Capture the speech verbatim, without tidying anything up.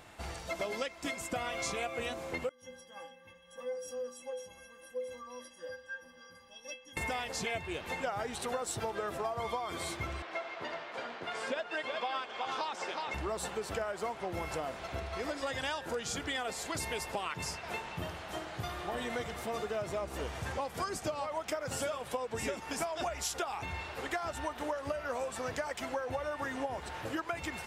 The Liechtenstein champion. Liechtenstein. Try outside of Switzerland, between Switzerland and Austria. The Liechtenstein champion. Yeah, I used to wrestle over there for Otto Vance. Cedric von Hassen. Wrestled this guy's uncle one time. He looks like an elf, or he should be on a Swiss Miss box. Why are you making fun of the guy's outfit? Well, first off, what kind of xenophobe are you? No, wait, stop. The guy's going to wear lederhosen, and the guy can wear whatever he wants. You're making